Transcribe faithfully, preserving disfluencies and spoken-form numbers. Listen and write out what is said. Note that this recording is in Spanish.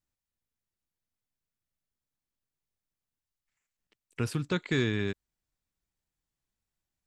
Resulta que